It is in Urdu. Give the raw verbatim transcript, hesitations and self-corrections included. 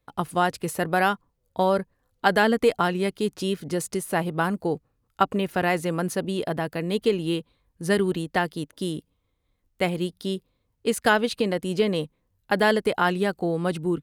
افواج کے سربراہ اور عدالت عالیہ کے چیف جسٹس صاحبان کو اپنے فرائض منصبی ادا کرنے کے لیے ضروری تاکید کی تحریک کی اس کاوش کے نتیجے نے عدالت عالیہ کو مجبور